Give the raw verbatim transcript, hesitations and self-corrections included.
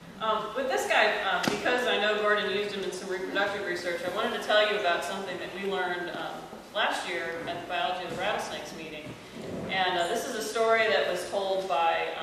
Um, with this guy, um, because I know Gordon used him in some reproductive research, I wanted to tell you about something that we learned um, last year at the Biology of the Rattlesnakes meeting. And uh, this is a story that was told by